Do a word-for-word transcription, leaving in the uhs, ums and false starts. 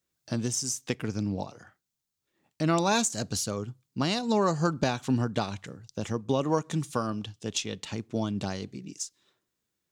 and this is thicker than water. In our last episode, my Aunt Laura heard back from her doctor that her blood work confirmed that she had type one diabetes.